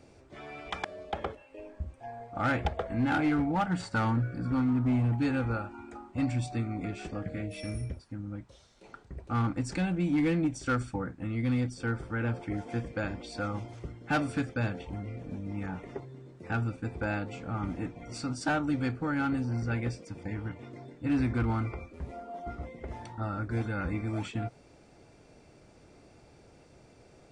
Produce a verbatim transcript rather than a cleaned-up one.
Alright, and now your water stone is going to be in a bit of a interesting-ish location. It's gonna be like, um, it's gonna be, you're gonna need surf for it, and you're gonna get surf right after your fifth badge. So have a fifth badge. Yeah, have the fifth badge. Um, it so sadly Vaporeon is, is I guess it's a favorite. It is a good one, uh, a good uh, evolution.